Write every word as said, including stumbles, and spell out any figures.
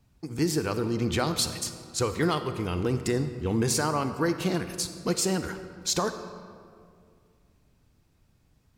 Visit other leading job sites. So if you're not looking on LinkedIn, you'll miss out on great candidates like Sandra. Start